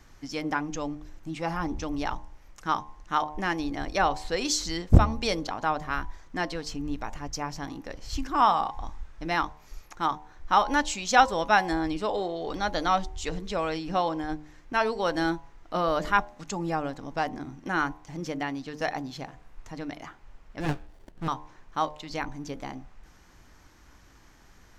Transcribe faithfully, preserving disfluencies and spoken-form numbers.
时间当中，你觉得它很重要。好，好，那你呢要随时方便找到它，那就请你把它加上一个星号，有没有？好，好，那取消怎么办呢？你说哦，那等到久很久了以后呢？那如果呢，呃，它不重要了怎么办呢？那很简单，你就再按一下，它就没了，有没有？好，好，就这样，很简单。